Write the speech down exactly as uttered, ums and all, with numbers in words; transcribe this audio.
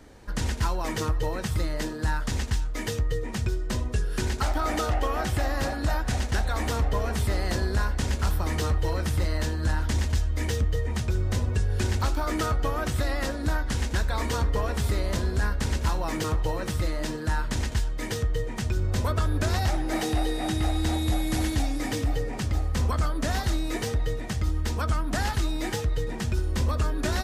I want my Bozella. I found my Bozella. Like I'm my Bozella. I found my Bozella. I found my Bozella. Like I'm my Bozella. I want my Bozella. Wabambeli. Wabambeli. Wabambeli.